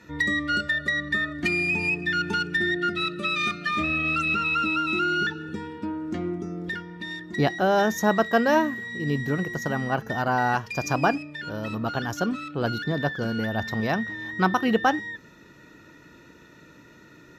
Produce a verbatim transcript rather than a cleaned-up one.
Ya, uh, sahabat Kanda, ini drone kita sedang mengarah ke arah Cacaban, uh, Babakan Asem. Selanjutnya ada ke daerah Congyang. Nampak di depan